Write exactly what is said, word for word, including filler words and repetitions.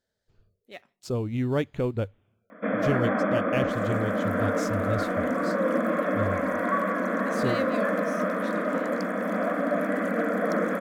Yeah. So you write code that generates that actually generates your .C S files. Um, so,